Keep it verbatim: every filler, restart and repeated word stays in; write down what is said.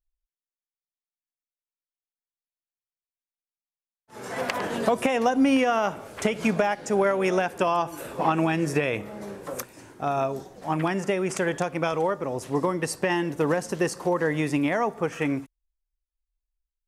Okay, let me uh, take you back to where we left off on Wednesday. Uh, on Wednesday, we started talking about orbitals. We're going to spend the rest of this quarter using arrow pushing